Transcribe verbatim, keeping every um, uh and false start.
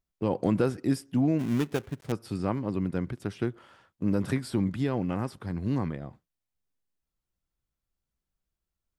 So, und das isst du mit der Pizza zusammen, also mit deinem Pizzastück, und dann trinkst du ein Bier und dann hast du keinen Hunger mehr.